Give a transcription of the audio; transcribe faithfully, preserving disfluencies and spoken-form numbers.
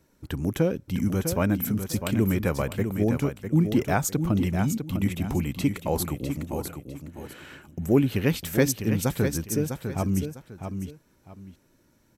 Mutter, die über zweihundertfünfzig Kilometer weit weg wohnte, und die erste Pandemie, die durch die Politik ausgerufen wurde. Obwohl ich recht fest im Sattel sitze, haben mich